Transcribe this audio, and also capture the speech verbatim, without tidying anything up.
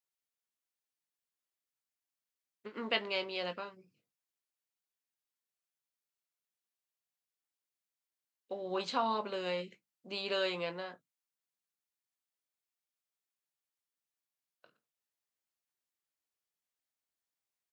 อืม ๆ เป็นไง มีอะไรบ้าง? โอ๊ย ชอบเลย ดีเลยอย่างงั้นน่ะ